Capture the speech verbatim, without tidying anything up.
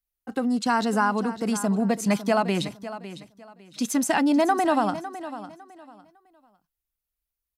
Sportovníčáře závodu, který jsem vůbec nechtěla běžet. Vždyť jsem se ani nenominovala.